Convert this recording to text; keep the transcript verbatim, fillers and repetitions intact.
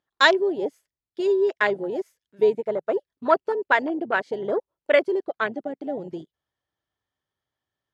IOS, కేఈఐఓఎస్ వేదికలపై మొత్తం పన్నెండు భాషలలో ప్రజలకు అందుబాటులో ఉంది.